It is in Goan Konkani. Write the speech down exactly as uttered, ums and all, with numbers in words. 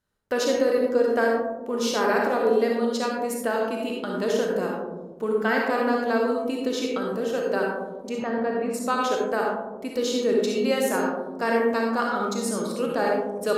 तशे तरेन करतात पूण शारांत राविल्ले मनशाक दिसता की ती अंधश्रद्धा पूण कांय कारणांक लागून ती तशी अंधश्रद्धा जी तांकां दिसपाक शकता ती तशी रचिल्ली आसा कारण तांकां आमची संस्कृताय जप